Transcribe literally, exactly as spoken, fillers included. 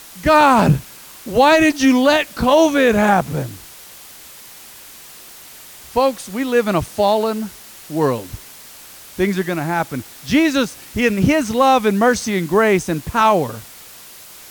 God, why did you let COVID happen? Folks, we live in a fallen world. Things are going to happen. Jesus, in his love and mercy and grace and power,